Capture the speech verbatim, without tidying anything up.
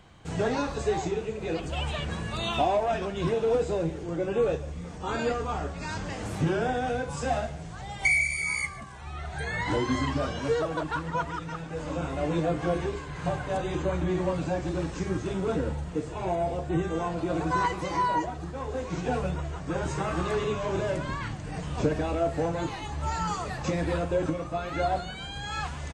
No, you have to stay seated. You can get them. All right, when you hear the whistle, we're going to do it. On your mark. Get set. Ladies and gentlemen, let's go to Team Bucky. Now we have judges. Puff Daddy is going to be the one that's actually going to choose the winner. It's all up to him along with the other contestants. Watch and go, ladies and gentlemen. There's continuity over there. Check out our former champion up there doing a fine job.